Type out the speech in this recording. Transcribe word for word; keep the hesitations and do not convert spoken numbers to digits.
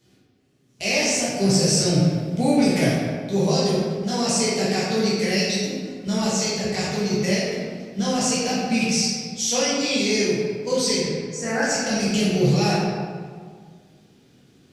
Essa concessão pública do Ródeo não aceita cartão de crédito, não aceita cartão de débito, não aceita Pix, só em dinheiro. Ou seja, será que também quer burlar